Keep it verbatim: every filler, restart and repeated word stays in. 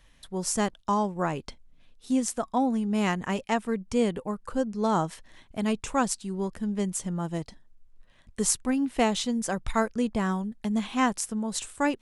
will set all right. He is the only man I ever did or could love, and I trust you will convince him of it. The spring fashions are partly down, and the hats the most frightful